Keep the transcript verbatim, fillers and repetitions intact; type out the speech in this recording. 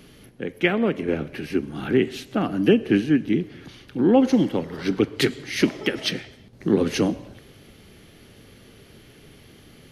깨라지 왜 두수 말이 있다. 근데 두수디 로종도 리버트 슉cap체 로종